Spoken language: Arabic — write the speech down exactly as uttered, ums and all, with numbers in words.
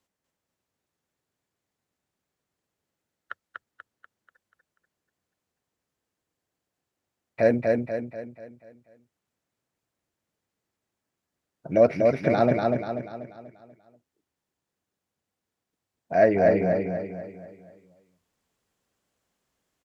حلو حلو حلو حلو حلو حلو حلو. اللي هو اللي هو في العالم العالم العالم العالم العالم العالم. ايوه ايوه ايوه ايوه ايوه.